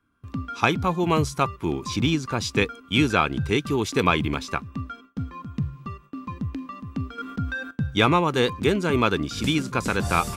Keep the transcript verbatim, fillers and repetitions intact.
ハイパフォーマンスタップをシリーズ化してユーザーに提供してまいりました。ヤマワで現在までにシリーズ化された